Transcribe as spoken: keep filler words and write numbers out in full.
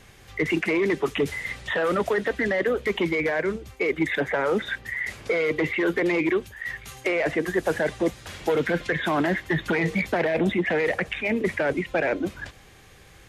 Es increíble porque se da uno cuenta primero de que llegaron eh, disfrazados, eh, vestidos de negro, eh, haciéndose pasar por, por otras personas. Después dispararon sin saber a quién le estaban disparando.